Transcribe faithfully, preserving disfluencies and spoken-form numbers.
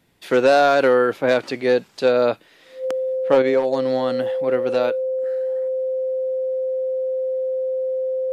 for that, or if I have to get uh, probably all-in-one, whatever that